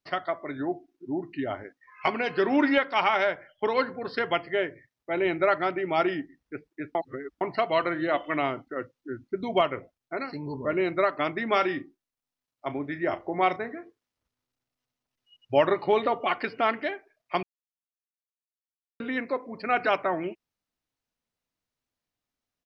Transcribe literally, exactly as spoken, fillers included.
शिक्षा का प्रयोग जरूर किया है। हमने जरूर ये कहा है फिरोजपुर से बच गए, पहले इंदिरा गांधी मारी, इस, इस, कौन सा बॉर्डर ये अपना सिद्धू बॉर्डर है ना, पहले इंदिरा गांधी मारी, अब मोदी जी आपको मार देंगे। बॉर्डर खोल दो पाकिस्तान के। हम इनको पूछना चाहता हूं